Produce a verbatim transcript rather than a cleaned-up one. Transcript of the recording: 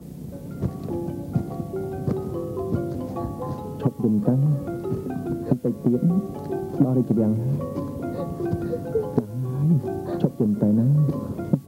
ชอบดุมตั้งขับไปเตี้ยนบ้าอะไรจะยังตายชอบดุมแต่นะ